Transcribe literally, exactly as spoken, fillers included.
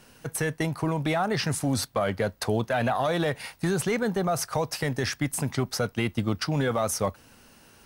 Den kolumbianischen Fußball, der Tod einer Eule. Dieses lebende Maskottchen des Spitzenclubs Atlético Junior war sorgfältig